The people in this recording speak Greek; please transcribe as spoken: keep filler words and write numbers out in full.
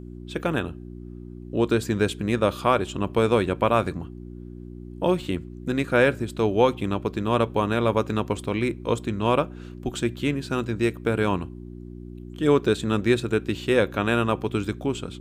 Σε κανένα. Ούτε στην Δεσποινίδα Χάρισον από εδώ, για παράδειγμα. Όχι, δεν είχα έρθει στο walking από την ώρα που ανέλαβα την αποστολή ως την ώρα που ξεκίνησα να την διεκπεραιώνω. Και ούτε συναντήσατε τυχαία κανέναν από τους δικούς σας,